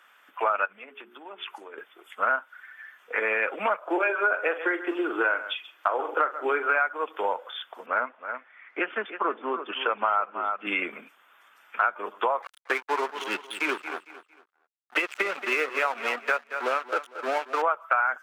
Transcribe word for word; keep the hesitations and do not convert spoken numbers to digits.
claramente duas coisas, né? É, uma coisa é fertilizante, a outra coisa é agrotóxico, né? Esses, Esses produtos, produtos chamados de agrotóxicos têm por objetivo defender realmente as plantas contra o ataque